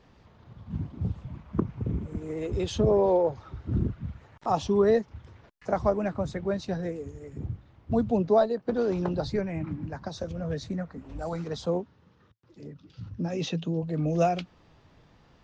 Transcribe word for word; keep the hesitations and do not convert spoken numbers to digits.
Eh, eso, a su vez, trajo algunas consecuencias de, de, muy puntuales, pero de inundaciones en las casas de algunos vecinos, que el agua ingresó, eh, nadie se tuvo que mudar